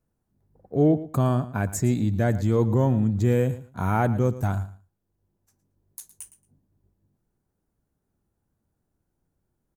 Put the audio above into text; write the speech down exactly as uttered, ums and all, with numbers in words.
Ọ̀kan àti ìdajì ọgọ́rùn-ún jẹ́ àádọ́ta.